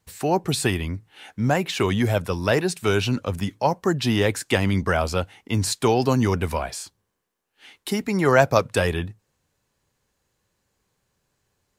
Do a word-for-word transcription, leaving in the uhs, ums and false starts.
Before proceeding, make sure you have the latest version of the Opera G X gaming browser installed on your device. Keeping your app updated